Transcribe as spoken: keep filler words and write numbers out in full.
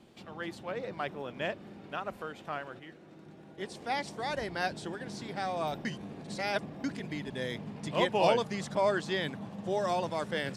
Raceway and Michael Annette, not a first-timer here. It's Fast Friday, Matt, so we're going to see how uh, sad you can be today to get oh all of these cars in for all of our fans.